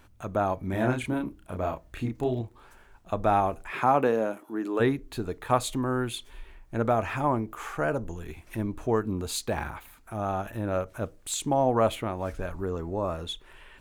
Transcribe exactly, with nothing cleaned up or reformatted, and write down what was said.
about management, about people, about how to relate to the customers, and about how incredibly important the staff uh, in a, a small restaurant like that really was.